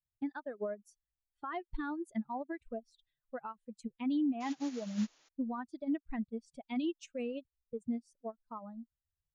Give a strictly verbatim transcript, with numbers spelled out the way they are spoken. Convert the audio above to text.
In other words, five pounds and Oliver Twist were offered to any man or woman who wanted an apprentice to any trade, business, or calling.